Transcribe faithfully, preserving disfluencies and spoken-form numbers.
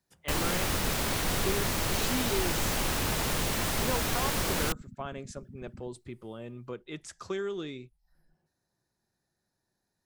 Amaranth, she is, you know, props to her for finding something that pulls people in, but it's clearly